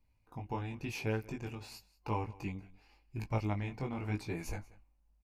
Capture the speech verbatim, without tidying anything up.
Componenti scelti dello Storting, il parlamento norvegese.